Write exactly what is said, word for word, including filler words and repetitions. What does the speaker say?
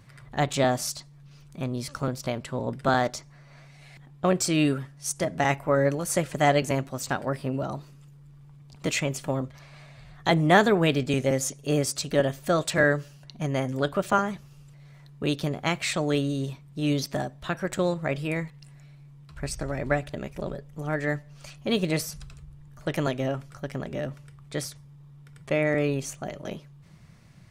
adjust and use clone stamp tool, but I want to step backward. Let's say for that example it's not working well, the transform. Another way to do this is to go to filter and then liquefy. We can actually use the pucker tool right here. Press the right bracket and make it a little bit larger, and you can just click and let go, click and let go, just very slightly.